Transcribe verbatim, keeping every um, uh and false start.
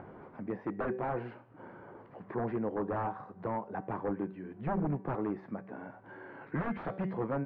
eh bien, ces belles pages pour plonger nos regards dans la parole de Dieu. Dieu veut nous parler ce matin. Luc chapitre vingt,